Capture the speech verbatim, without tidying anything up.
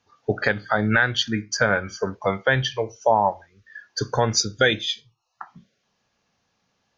who can financially turn from conventional farming to conservation.